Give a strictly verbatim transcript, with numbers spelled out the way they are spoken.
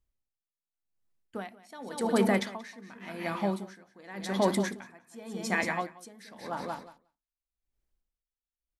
对，像我就会在超市买，然后就是回来之后就是把它煎一下，然后煎熟了。